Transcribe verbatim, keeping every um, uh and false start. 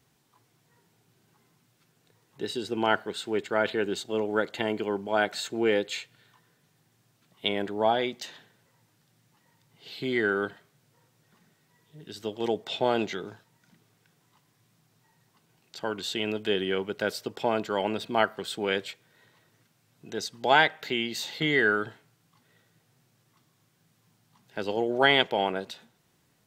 This is the micro switch right here, this little rectangular black switch. And right here is the little plunger. It's hard to see in the video, but that's the plunger on this micro switch. This black piece here has a little ramp on it,